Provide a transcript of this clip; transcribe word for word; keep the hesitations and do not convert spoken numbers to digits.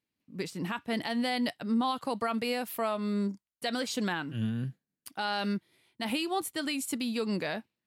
which didn't happen. And then Marco Brambilla from Demolition Man. Mm. Um, now, he wanted the leads to be younger,